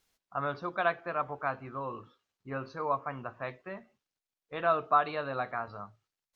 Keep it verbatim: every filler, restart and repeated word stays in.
Amb el seu caràcter apocat i dolç i el seu afany d'afecte, era el pària de la casa.